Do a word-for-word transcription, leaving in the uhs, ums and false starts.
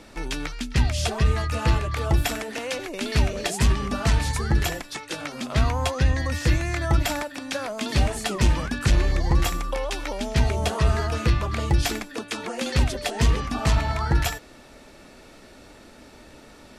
Shorty, I got a girlfriend. But it's too much to let you go. Oh, but she don't have to know. Let's go up cool. Oh, you know you ain't my main chick, but the way that you play your part.